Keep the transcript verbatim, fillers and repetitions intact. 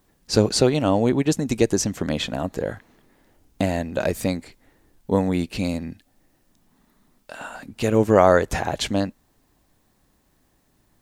So, so you know, we, we just need to get this information out there. And I think when we can uh, get over our attachment